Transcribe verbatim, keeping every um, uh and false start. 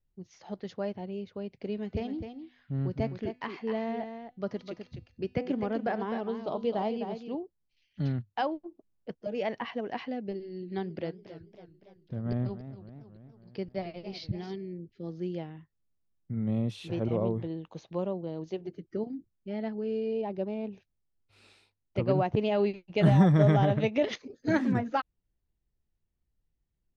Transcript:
وتحط شويه عليه شويه كريمه تاني، مم. وتاكل احلى باتر تشيكن. بيتاكل مرات بقى معاه رز ابيض عادي مسلوق، مم. او الطريقه الاحلى والاحلى بالنان بريد. تمام. كده عيش نان فظيع، ماشي، حلو بيتعمل قوي. بالكزبره وزبده الثوم. يا لهوي على جمال. طب انت تجوعتني قوي كده يا عبد الله على فكره. ما يصح